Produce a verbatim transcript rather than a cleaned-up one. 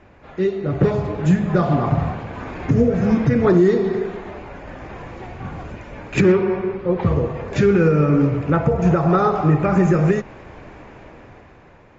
et la porte du Dharma, pour vous témoigner que, oh, pardon, que le, la porte du Dharma n'est pas réservée